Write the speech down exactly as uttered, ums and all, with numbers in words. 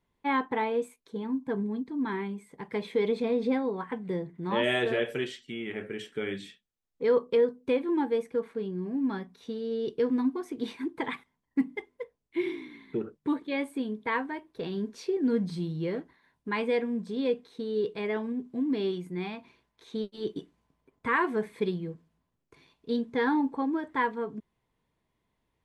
É, a praia esquenta muito mais. A cachoeira já é gelada. É, já Nossa, é fresquinho, refrescante. eu, eu teve uma vez que eu fui em uma que eu não consegui entrar. Porque assim, tava quente no dia, mas era um dia que era um, um mês, né? Que tava frio. Então, como eu tava